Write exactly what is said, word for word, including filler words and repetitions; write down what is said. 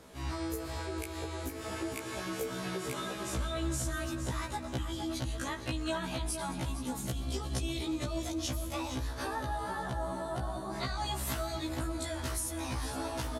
Saw you inside by the beach, clapping your hands, stomping your feet. You didn't know that you fell. Oh, now you're falling under a spell.